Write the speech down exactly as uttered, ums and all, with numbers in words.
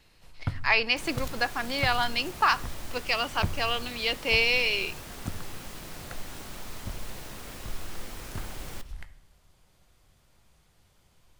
Aí nesse grupo da família ela nem tá, porque ela sabe que ela não ia ter...